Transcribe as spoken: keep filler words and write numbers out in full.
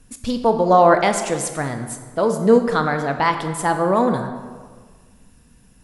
These people below are Estra's friends. Those newcomers are back in Savarona.